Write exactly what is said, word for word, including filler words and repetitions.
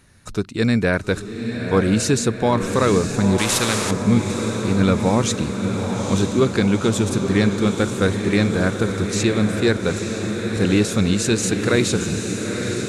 tot eenendertig, waar Jesus 'n paar vroue van Jerusalem ontmoet en hulle waarsku. Ons het ook in Lukas hoofstuk drieëntwintig vers drieëndertig tot sewenveertig gelees van Jesus se kruisiging.